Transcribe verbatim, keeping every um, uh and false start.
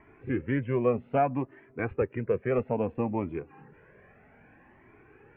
Esse vídeo lançado nesta quinta-feira. Saudação, bom dia.